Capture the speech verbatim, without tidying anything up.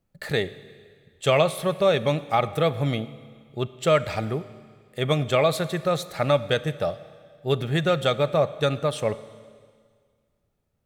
ରେ ଜଳସ୍ରୋତ ଏବଂ ଆର୍ଦ୍ରଭୂମି, ଉଚ୍ଚ ଢାଲୁ ଏବଂ ଜଳସେଚିତ ସ୍ଥାନ ବ୍ୟତୀତ ଉଦ୍ଭିଦ ଜଗତ ଅତ୍ୟନ୍ତ ସ୍ୱଳ୍ପ ।